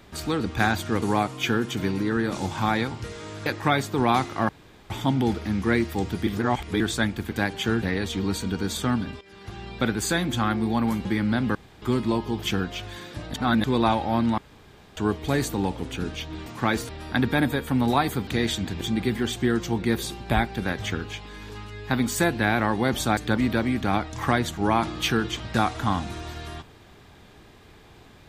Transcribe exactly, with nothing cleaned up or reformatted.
The pastor of the Rock Church of Elyria, Ohio. At Christ the Rock are humbled and grateful to be your sanctified church as you listen to this sermon. But at the same time, we want to be a member of a good local church and not to allow online to replace the local church, Christ, and to benefit from the life of vocation to, to give your spiritual gifts back to that church. Having said that, our website, w w w dot christ rock church dot com.